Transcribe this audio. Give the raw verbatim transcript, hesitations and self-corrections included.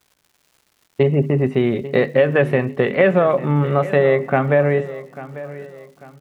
Sí, sí, sí, sí, sí, e- es decente. Eso, mm, no sé, Cranberries.